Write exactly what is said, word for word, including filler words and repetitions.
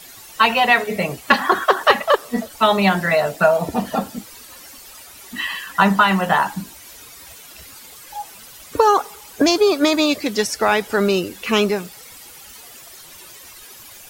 I get everything. Just call me Andrea, so I'm fine with that. Well, maybe maybe you could describe for me kind of